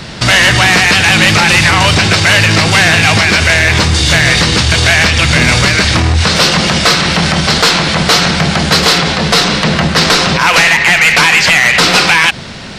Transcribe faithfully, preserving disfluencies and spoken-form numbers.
Bird, well, everybody knows that the bird is a weirdo. When a bird, bird, the bird's a bird, a weirdo. Ah, well, everybody's heard about